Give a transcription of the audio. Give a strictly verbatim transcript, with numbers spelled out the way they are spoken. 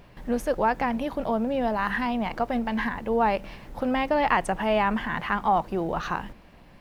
รู้สึกว่าการที่คุณโอ๊ตไม่มีเวลาให้เนี่ยก็เป็นปัญหาด้วยคุณแม่ก็เลยอาจจะพยายามหาทางออกอยู่อะค่ะ